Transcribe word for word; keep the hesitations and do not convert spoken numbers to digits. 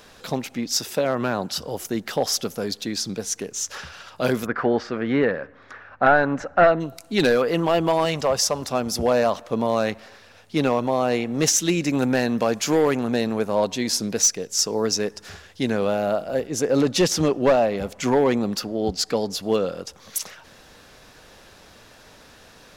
contributes a fair amount of the cost of those juice and biscuits over the course of a year. And, um, you know, in my mind, I sometimes weigh up, am I, you know, am I misleading the men by drawing them in with our juice and biscuits, or is it, you know, uh, is it a legitimate way of drawing them towards God's word?